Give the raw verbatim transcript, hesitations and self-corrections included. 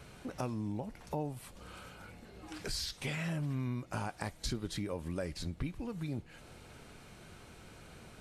A lot of scam uh, activity of late, and people have been